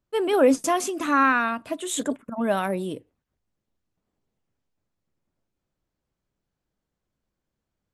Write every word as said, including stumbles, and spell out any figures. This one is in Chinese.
因为没有人相信他啊，他就是个普通人而已。